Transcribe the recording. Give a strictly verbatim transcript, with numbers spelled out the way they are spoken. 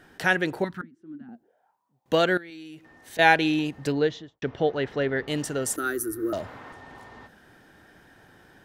kind of incorporate some of that buttery, fatty, delicious Chipotle flavor into those thighs as well.